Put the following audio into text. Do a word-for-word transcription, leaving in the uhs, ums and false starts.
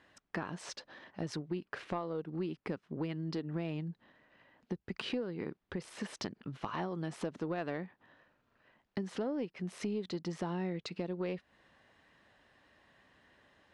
gust as week followed week of wind and rain, the peculiar, persistent vileness of the weather, and slowly conceived a desire to get away